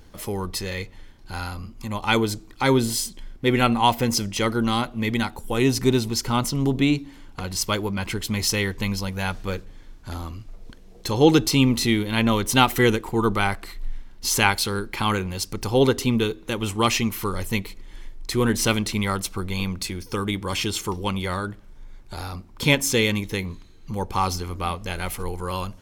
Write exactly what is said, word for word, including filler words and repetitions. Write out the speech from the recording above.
forward today. Um, you know, I was I was maybe not an offensive juggernaut, maybe not quite as good as Wisconsin will be, uh, despite what metrics may say or things like that. But um, to hold a team to, and I know it's not fair that quarterback sacks are counted in this, but to hold a team to, that was rushing for, I think, two hundred seventeen yards per game to thirty rushes for one yard, um, can't say anything more positive about that effort overall. And